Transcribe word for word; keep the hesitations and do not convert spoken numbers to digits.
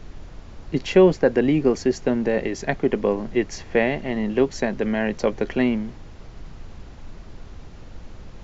It shows that the legal system there is equitable, it's fair, and it looks at the merits of the claim.